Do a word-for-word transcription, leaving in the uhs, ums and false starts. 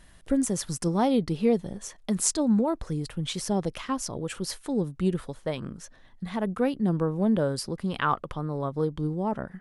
Princess was delighted to hear this, and still more pleased when she saw the castle, which was full of beautiful things, and had a great number of windows looking out upon the lovely blue water.